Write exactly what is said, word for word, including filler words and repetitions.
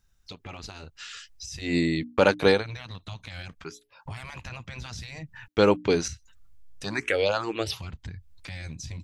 Pero, o sea, si para creer en Dios lo tengo que ver, pues obviamente no pienso así, pero pues tiene que haber algo más fuerte que en-